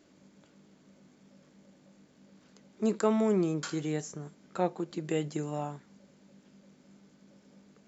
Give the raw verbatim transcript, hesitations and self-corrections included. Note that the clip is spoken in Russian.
никому не интересно как у тебя дела